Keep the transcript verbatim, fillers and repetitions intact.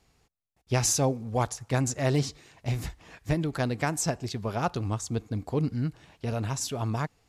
Ja, so what? Ganz ehrlich, ey, wenn du keine ganzheitliche Beratung machst mit einem Kunden, ja, dann hast du am Markt